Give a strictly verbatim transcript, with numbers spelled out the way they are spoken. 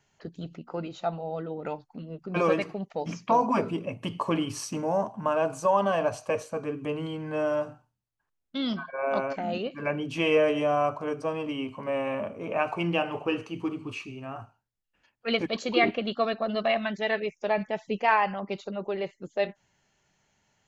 tipico, diciamo loro? Mm, Di Allora, cosa è il, il composto? Togo è, pi- è piccolissimo, ma la zona è la stessa del Benin, Mm, eh, ok. della Nigeria, quelle zone lì, come, e ah, quindi hanno quel tipo di cucina. Quelle Per specie di cui, anche di come quando vai a mangiare al ristorante africano, che hanno quelle stesse